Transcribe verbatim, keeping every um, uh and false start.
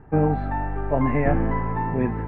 wheels on here with